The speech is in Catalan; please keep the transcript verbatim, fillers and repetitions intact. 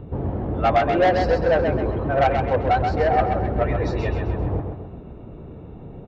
La badia sempre ha tingut una gran importància al territori de Siena.